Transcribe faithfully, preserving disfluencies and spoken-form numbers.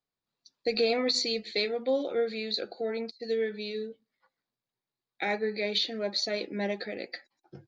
The game received favorable reviews according to the review aggregation website Metacritic.